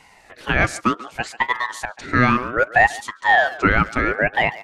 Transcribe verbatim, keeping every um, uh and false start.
Please thank you for spending some time with us today. Do you have to read it?